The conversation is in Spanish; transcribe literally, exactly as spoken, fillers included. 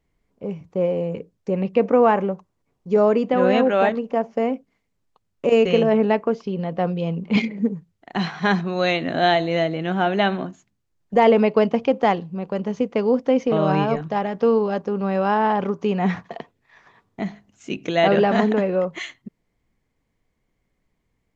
Este, tienes que probarlo. Yo ahorita Lo voy voy a a buscar probar. mi café, eh, que lo dejé Sí. en la cocina también. Ajá, bueno, dale, dale, nos hablamos. Dale, me cuentas qué tal, me cuentas si te gusta y si lo vas a Obvio. adoptar a tu, a tu nueva rutina. Sí, claro. Hablamos luego.